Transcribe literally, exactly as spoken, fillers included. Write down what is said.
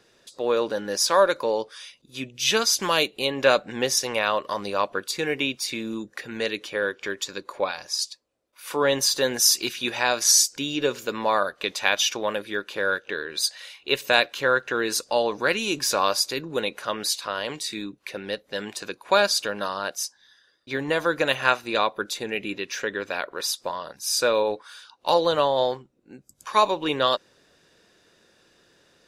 spoiled in this article, you just might end up missing out on the opportunity to commit a character to the quest. For instance, if you have Steed of the Mark attached to one of your characters, if that character is already exhausted when it comes time to commit them to the quest or not, you're never going to have the opportunity to trigger that response. So, all in all, probably not.